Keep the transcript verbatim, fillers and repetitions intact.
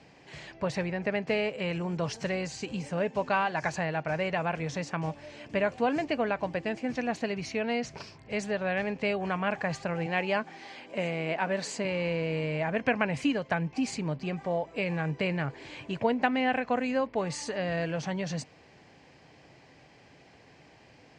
Pues evidentemente el uno dos tres hizo época, La Casa de la Pradera, Barrio Sésamo, pero actualmente con la competencia entre las televisiones es verdaderamente una marca extraordinaria eh, haberse, haber permanecido tantísimo tiempo en antena. Y Cuéntame ha recorrido pues eh, los años